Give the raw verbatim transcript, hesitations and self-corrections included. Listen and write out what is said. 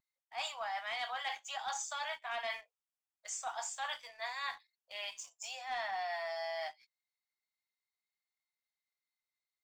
ايوه، ما انا بقول لك دي اثرت على ال- الص- اثرت انها آه، تديها.